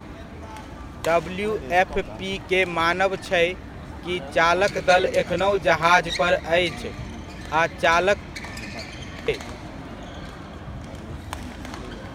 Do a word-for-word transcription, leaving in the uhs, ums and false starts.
W F P के मानब छै कि चालक दल एखनहुँ जहाज पर अछि आ चालक